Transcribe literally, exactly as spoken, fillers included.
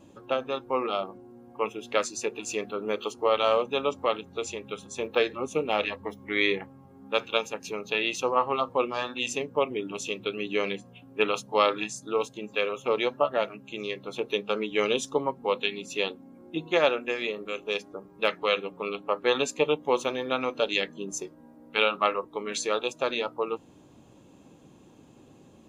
total del poblado, con sus casi setecientos metros cuadrados, de los cuales trescientos sesenta y dos son área construida. La transacción se hizo bajo la forma del leasing por mil doscientos millones, de los cuales los Quintero Osorio pagaron quinientos setenta millones como cuota inicial y quedaron debiendo el resto, de acuerdo con los papeles que reposan en la notaría quince, pero el valor comercial estaría por los